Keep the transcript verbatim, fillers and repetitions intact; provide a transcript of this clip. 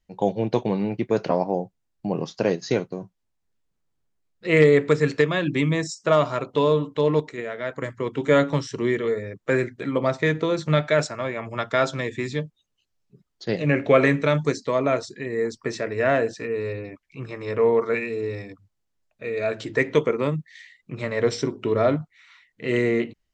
en conjunto como en un equipo de trabajo, como los tres, ¿cierto? Eh, pues el tema del B I M es trabajar todo, todo lo que haga, por ejemplo, tú que vas a construir, eh, pues el- lo más que de todo es una casa, ¿no? Digamos, una casa, un edificio, Sí, en el cual entran pues todas las eh, especialidades, eh, ingeniero, eh, eh, arquitecto, perdón, ingeniero estructural, eh,